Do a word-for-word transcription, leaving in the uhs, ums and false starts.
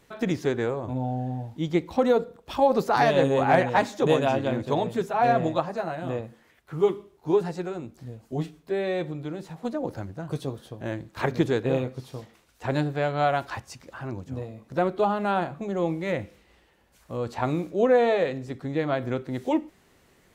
들이 있어야 돼요. 어. 이게 커리어 파워도 쌓아야 네, 되고 네, 알, 네, 아시죠? 네, 뭔지 네, 네, 경험치를 쌓아야 네. 뭔가 하잖아요. 네. 그걸 그거 사실은 네. 오십 대 분들은 혼자 못합니다. 그렇죠, 그렇죠. 네, 가르쳐 줘야 돼요. 네, 그렇죠. 자녀 생활랑 같이 하는 거죠. 네. 그다음에 또 하나 흥미로운 게 어, 장 올해 이제 굉장히 많이 늘었던 게 골프.